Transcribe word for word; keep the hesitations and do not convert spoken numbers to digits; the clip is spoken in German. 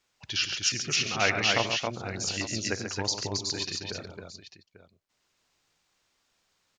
Auch die spezifischen Eigenschaften eines jeden Sektors berücksichtigt werden.